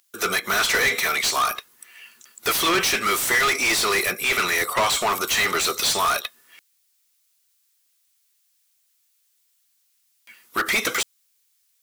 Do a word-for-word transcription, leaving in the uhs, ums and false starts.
the McMaster egg counting slide. The fluid should move fairly easily and evenly across one of the chambers of the slide. Repeat the